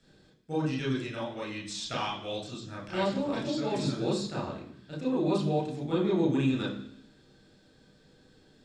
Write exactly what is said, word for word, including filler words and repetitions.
What would you do with your not? What you'd start Walters and have Paxman? Well, I thought, I thought Walters was starting. I thought it was Walters when we were winning in the